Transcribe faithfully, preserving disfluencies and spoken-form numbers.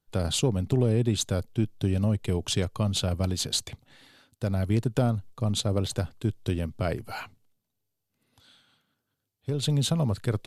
että Suomen tulee edistää tyttöjen oikeuksia kansainvälisesti. Tänään vietetään kansainvälistä tyttöjen päivää. Helsingin Sanomat kertoo